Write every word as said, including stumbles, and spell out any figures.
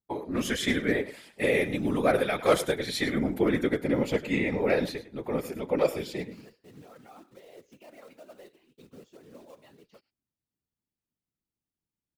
no se sirve eh, en ningún lugar de la costa, que se sirve en un pueblito que tenemos aquí en Ourense. ¿Lo conoces? ¿Lo conoces? Sí. No, no, sí que había oído lo de... Incluso luego me han dicho...